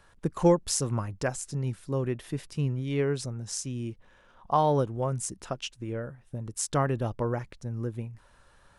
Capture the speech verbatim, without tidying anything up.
The corpse of my destiny floated fifteen years on the sea. All at once it touched the earth, and it started up erect and living.